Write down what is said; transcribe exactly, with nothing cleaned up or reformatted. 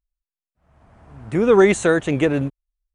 do the research and get a